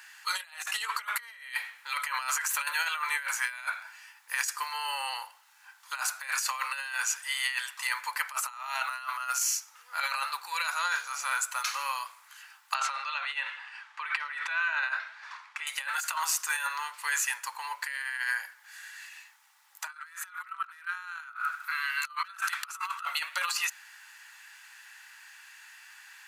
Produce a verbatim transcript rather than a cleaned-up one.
Pues mira, es que yo creo que lo que más extraño de la universidad es como las personas y el tiempo que pasaba nada más agarrando cura, ¿sabes? O sea, estando, pasándola bien. Porque ahorita que ya no estamos estudiando, pues siento como que tal vez de alguna manera mmm, no me la estoy pasando tan bien, pero sí es...